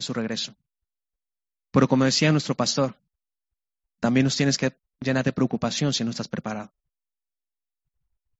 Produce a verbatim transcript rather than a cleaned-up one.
su regreso. Pero como decía nuestro pastor, también nos tienes que llenar de preocupación si no estás preparado.